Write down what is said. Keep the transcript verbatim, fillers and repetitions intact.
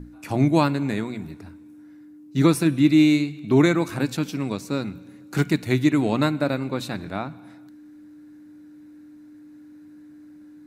경고하는 내용입니다. 이것을 미리 노래로 가르쳐 주는 것은 그렇게 되기를 원한다라는 것이 아니라